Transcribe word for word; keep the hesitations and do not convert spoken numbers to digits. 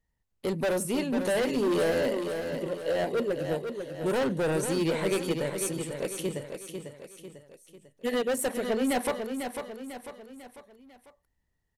البرازيل متهيألي آه، اقول لك ده جرال برازيلي حاجه كده، بس مش متاكده. انا بس فخليني افكر.